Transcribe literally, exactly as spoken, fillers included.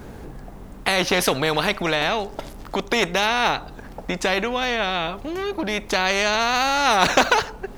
แอร์เชียส่งเมลมาให้กูแล้วกูติดนะดีใจด้วยอ่ะกูดีใจอ่ะ